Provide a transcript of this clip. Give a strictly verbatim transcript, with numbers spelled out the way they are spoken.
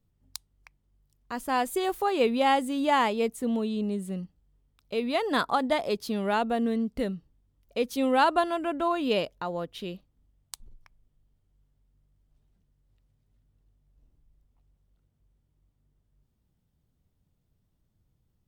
Asase yɛ wiadze yi a yɛtse mu yi ne dzin. Ewia na ɔda ekyiwuraba no ntam. Ekyiwuraba no dodow yɛ awɔtwe.